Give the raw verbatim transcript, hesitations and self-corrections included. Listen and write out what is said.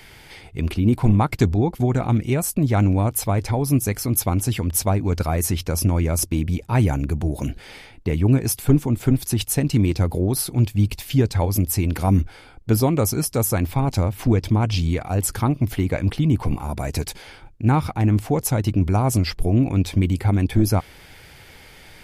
Im Klinikum Magdeburg wurde am ersten Januar zweitausendsechsundzwanzig um zwei Uhr dreißig das Neujahrsbaby Ayan geboren. Der Junge ist fünfundfünfzig Zentimeter groß und wiegt viertausendzehn Gramm. Besonders ist, dass sein Vater Fouad Maji als Krankenpfleger im Klinikum arbeitet. Nach einem vorzeitigen Blasensprung und medikamentöser